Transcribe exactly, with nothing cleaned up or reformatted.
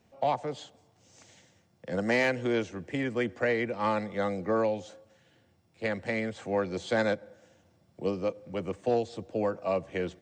office and a man who has repeatedly preyed on young girls' campaigns for the Senate with the, with the full support of his